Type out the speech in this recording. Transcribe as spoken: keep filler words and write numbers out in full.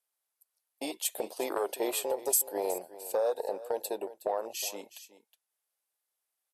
Each complete rotation of the screen fed and printed one sheet.